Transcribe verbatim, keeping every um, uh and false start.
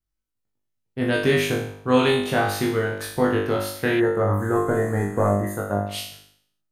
In addition, rolling chassis were exported to Australia to have locally made bodies attached.